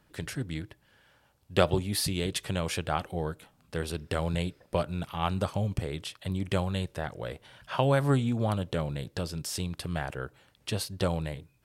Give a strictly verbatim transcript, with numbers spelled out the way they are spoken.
contribute, W C H Kenosha dot org. There's a donate button on the homepage, and you donate that way. However you want to donate doesn't seem to matter. Just donate.